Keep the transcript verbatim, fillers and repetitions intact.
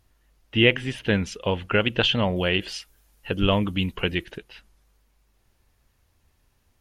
The existence of gravitational waves had long been predicted.